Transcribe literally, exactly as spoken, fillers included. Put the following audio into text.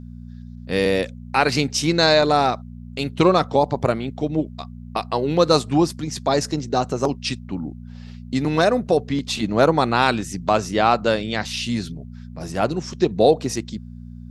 É, a Argentina, ela entrou na Copa, para mim, como a, a uma das duas principais candidatas ao título. E não era um palpite, não era uma análise baseada em achismo, baseada no futebol que essa equipe